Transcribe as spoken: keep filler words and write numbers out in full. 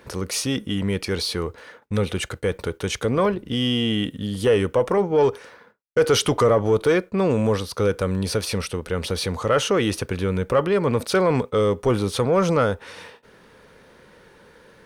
это эл икс и и имеет версию ноль точка пять точка ноль, и я ее попробовал. Эта штука работает, ну, можно сказать, там не совсем, чтобы прям совсем хорошо, есть определенные проблемы, но в целом э, пользоваться можно.